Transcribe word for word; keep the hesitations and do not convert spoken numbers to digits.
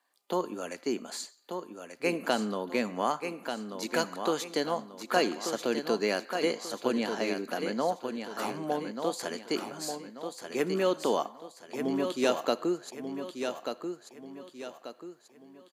と言われています。玄関の玄は自覚としての深い悟りと出会ってそこに入るための関門とされています。玄妙とは趣が深く